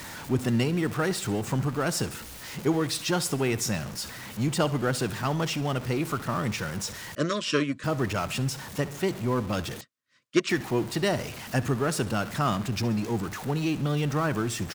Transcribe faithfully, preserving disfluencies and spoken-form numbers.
with the Name Your Price tool from Progressive. It works just the way it sounds. You tell Progressive how much you want to pay for car insurance, and they'll show you coverage options that fit your budget. Get your quote today at Progressive dot com to join the over twenty-eight million drivers who